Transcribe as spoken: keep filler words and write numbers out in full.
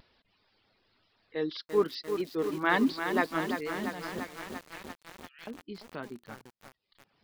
Els kurds i turcmans la consideren la seva capital històrica.